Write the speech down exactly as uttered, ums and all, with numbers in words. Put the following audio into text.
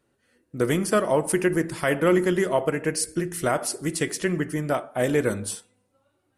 The wings are outfitted with hydraulically operated split flaps which extend between the ailerons.